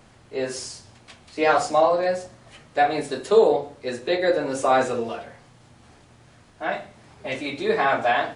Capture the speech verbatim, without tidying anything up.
is, see how small it is? That means the tool is bigger than the size of the letter. Right? And if you do have that,